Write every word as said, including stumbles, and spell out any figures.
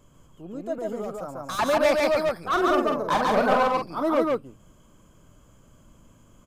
তুমি তো বেশি বকছ আমি বেশি বকি আমি আমি বলবো কি